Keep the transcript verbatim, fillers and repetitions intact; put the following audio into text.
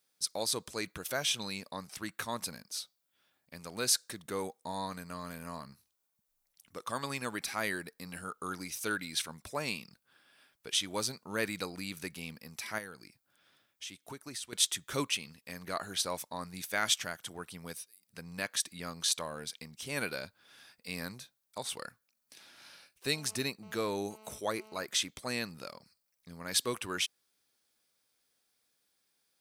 has also played professionally on three continents. And the list could go on and on and on. But Carmelina retired in her early thirties from playing, but she wasn't ready to leave the game entirely. She quickly switched to coaching and got herself on the fast track to working with the next young stars in Canada and elsewhere. Things didn't go quite like she planned, though. And when I spoke to her, she